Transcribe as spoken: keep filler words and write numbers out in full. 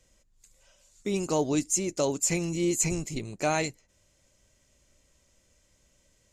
邊個會知道青衣青田街